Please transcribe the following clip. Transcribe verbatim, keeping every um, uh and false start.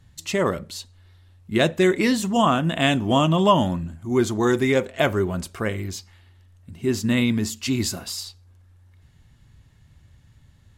cherubs. Yet there is one, and one alone, who is worthy of everyone's praise, and his name is Jesus.